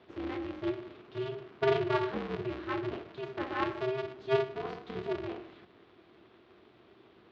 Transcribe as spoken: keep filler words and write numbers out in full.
सुना जैसे कि परिवहन विभाग में किस प्रकार से चेक पोस्ट जो है